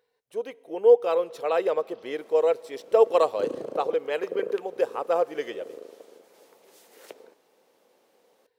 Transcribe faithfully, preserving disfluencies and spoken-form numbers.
যদি কোনো কারণ ছাড়াই আমাকে বের করার চেষ্টাও করা হয় তাহলে ম্যানেজমেন্টের মধ্যে হাতাহাতি লেগে যাবে।